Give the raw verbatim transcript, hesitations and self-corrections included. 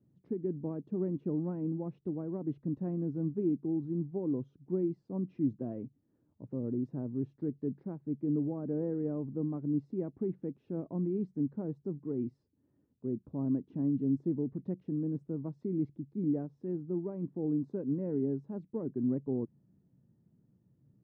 triggered by torrential rain washed away rubbish containers and vehicles in Volos, Greece on Tuesday. Authorities have restricted traffic in the wider area of the Magnesia prefecture on the eastern coast of Greece. Greek Climate Change and Civil Protection Minister Vasilis Kikilias says the rainfall in certain areas has broken records.